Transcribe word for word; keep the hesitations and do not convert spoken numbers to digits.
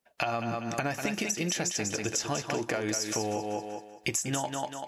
Um, and I think it's interesting that the title goes for, it's not